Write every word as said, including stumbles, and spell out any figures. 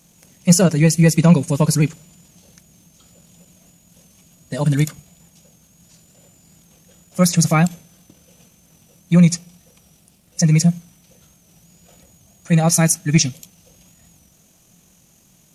Insert the U S B dongle for focus rip. Then open the rip. First choose file, unit, centimeter, print outside revision.